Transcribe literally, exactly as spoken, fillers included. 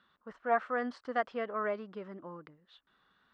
with reference to that he had already given orders.